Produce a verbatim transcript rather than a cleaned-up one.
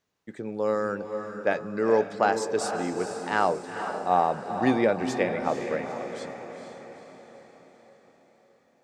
You can learn that neuroplasticity without um, really understanding how the brain works.